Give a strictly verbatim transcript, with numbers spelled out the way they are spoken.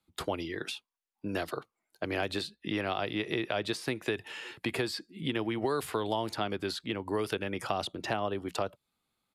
twenty years. Never. I mean, I just, you know, I I just think that because, you know, we were for a long time at this, you know, growth at any cost mentality. We've talked